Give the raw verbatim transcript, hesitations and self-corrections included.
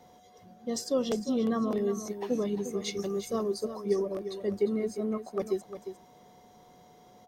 Yasoje agira inama abayobozi kubahiriza inshingano zabo zo kuyobora abaturage neza no kubageza